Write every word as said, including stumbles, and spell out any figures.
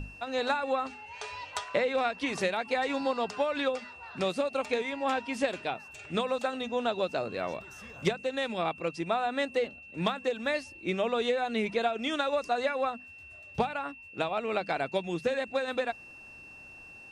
El agua, ellos aquí, ¿será que hay un monopolio? Nosotros que vivimos aquí cerca, no nos dan ninguna gota de agua. Ya tenemos aproximadamente más del mes y no lo llega ni siquiera ni una gota de agua para lavarlo la cara. Como ustedes pueden ver